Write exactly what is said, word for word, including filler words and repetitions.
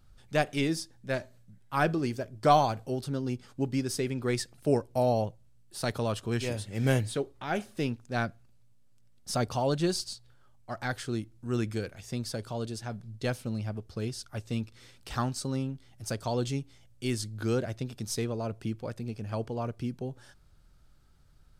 That is that I believe that God ultimately will be the saving grace for all psychological issues. Yeah, amen. So I think that psychologists are actually really good. I think psychologists have definitely have a place. I think counseling and psychology is good. I think it can save a lot of people. I think it can help a lot of people.